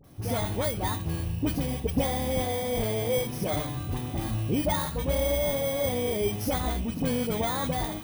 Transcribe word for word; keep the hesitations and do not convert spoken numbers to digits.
We took attention, evaporation, we spin around back.